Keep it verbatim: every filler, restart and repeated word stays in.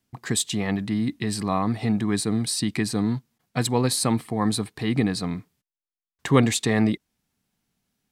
Christianity, Islam, Hinduism, Sikhism, as well as some forms of paganism. To understand the